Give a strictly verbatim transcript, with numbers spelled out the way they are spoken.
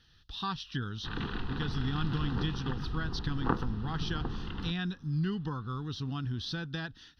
postures because of the ongoing digital threats coming from Russia. Anne Neuberger was the one who said that.